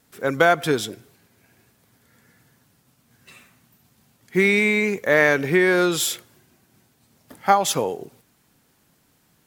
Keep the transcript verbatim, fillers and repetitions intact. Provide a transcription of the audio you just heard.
and baptism. He and his household